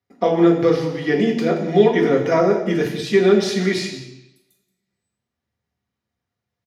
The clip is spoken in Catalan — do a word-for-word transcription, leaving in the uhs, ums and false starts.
a una besuvianita molt hidratada i deficient en silici.